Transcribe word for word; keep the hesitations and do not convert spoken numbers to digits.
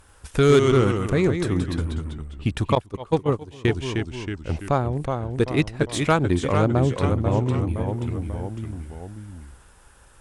Third bird failed to return. He took off the cover of the ship and found that it had stranded on a mountain.